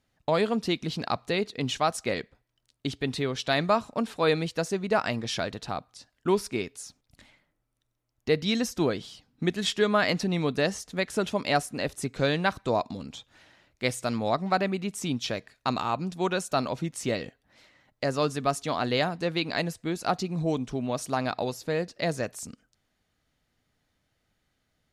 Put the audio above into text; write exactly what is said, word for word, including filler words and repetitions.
eurem täglichen Update in Schwarz-Gelb. Ich bin Theo Steinbach und freue mich, dass ihr wieder eingeschaltet habt. Los geht's! Der Deal ist durch. Mittelstürmer Anthony Modest wechselt vom ersten F C Köln nach Dortmund. Gestern Morgen war der Medizincheck, am Abend wurde es dann offiziell. Er soll Sebastian Haller, der wegen eines bösartigen Hodentumors lange ausfällt, ersetzen.